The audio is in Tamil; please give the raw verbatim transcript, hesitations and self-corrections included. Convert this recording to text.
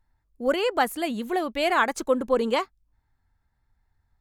ஒரே பஸ்ல இவ்வளவு பேர அடச்சு கொண்டு போறீங்க